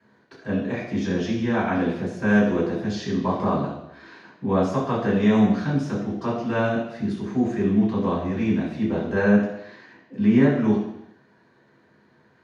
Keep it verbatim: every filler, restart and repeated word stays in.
الاحتجاجية على الفساد وتفشي البطالة، وسقط اليوم خمسة قتلى في صفوف المتظاهرين في بغداد ليبلغ